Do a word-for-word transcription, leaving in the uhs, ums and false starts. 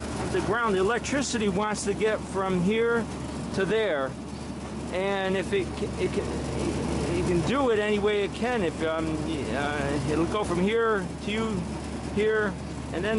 the ground. The electricity wants to get from here to there, and if it, it can, it can do it any way it can. If um, uh, it'll go from here to you, here, and then